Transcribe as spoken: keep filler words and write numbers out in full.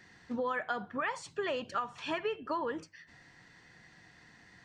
wore a breastplate of heavy gold